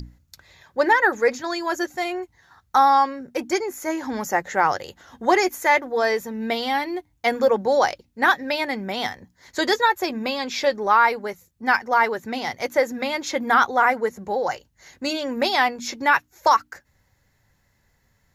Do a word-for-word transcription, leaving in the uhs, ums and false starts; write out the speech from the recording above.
when that originally was a thing, um, it didn't say homosexuality. What it said was man and little boy, not man and man. So it does not say man should lie with, not lie with man. It says man should not lie with boy, meaning man should not fuck